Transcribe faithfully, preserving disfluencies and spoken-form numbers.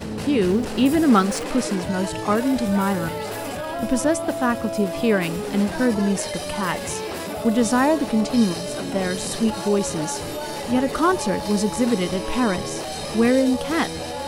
Few, even amongst Pussy's most ardent admirers, who possess the faculty of hearing and have heard the music of cats, would desire the continuance of their sweet voices. Yet a concert was exhibited at Paris, wherein cat